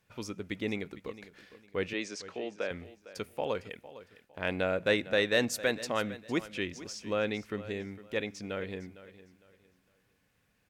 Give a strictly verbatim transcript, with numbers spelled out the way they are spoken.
was at the beginning of the book, where Jesus called them to follow him. And uh, they, they then spent time with Jesus, learning from him, getting to know him.